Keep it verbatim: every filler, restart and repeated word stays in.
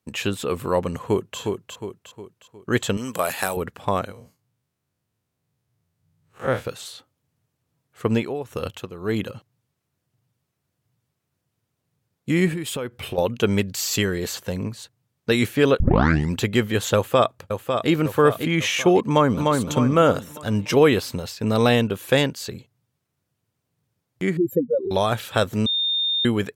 Adventures of Robin Hood, Hood, Hood, Hood, Hood. Written by Howard Pyle. Preface. From the author to the reader. You who so plod amid serious things that you feel it room to give yourself up, even for a few short moments, to mirth and joyousness in the land of fancy. You who think that life hath nothing to do with